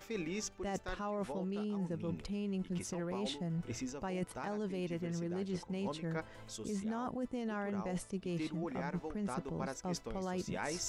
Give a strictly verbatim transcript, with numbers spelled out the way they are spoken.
that powerful means of obtaining consideration by its elevated and religious nature is not within our investigation of the principles of politeness.